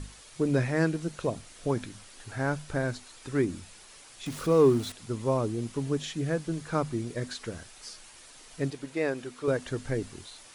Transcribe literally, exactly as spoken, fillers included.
When the hand of the clock pointed to half-past three, she closed the volume from which she had been copying extracts, and began to collect her papers.